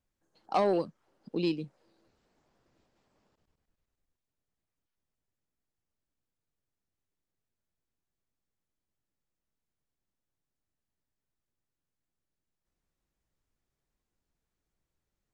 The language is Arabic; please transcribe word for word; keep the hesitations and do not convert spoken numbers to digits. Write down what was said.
اه، قوليلي.